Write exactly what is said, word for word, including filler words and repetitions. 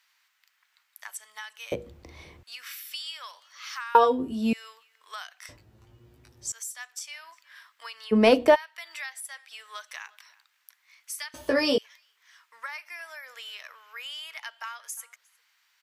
That's a nugget. You feel how you look. So step two, when you make up and dress up, you look up. Step three, regularly read about success.